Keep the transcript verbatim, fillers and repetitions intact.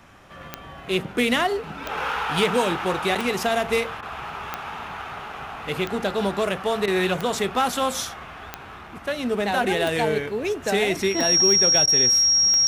Es penal y es gol, porque Ariel Zárate ejecuta como corresponde desde los doce pasos. Está indumentaria la, la de... de Cubito, sí, ¿eh? sí, la de Cubito Cáceres.